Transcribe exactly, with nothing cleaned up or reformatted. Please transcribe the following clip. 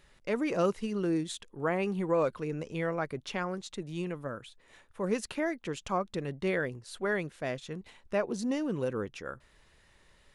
Every oath he loosed rang heroically in the ear like a challenge to the universe, for his characters talked in a daring, swearing fashion that was new in literature.